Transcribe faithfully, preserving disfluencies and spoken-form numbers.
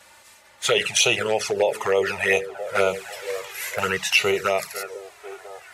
So you can see an awful lot of corrosion here. Um, and I need to treat that.